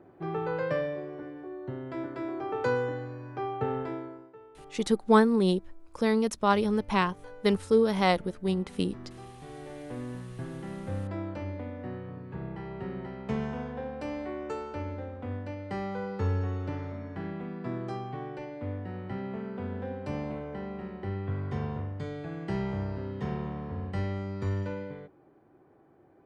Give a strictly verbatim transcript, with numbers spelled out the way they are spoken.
She took one leap, clearing its body on the path, then flew ahead with winged feet.